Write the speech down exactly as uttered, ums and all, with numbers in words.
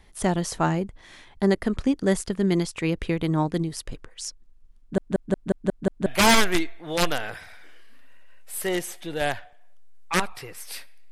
satisfied, and a complete list of the ministry appeared in all the newspapers. The, the, the, the, the, the, the Gary Warner says to the artist,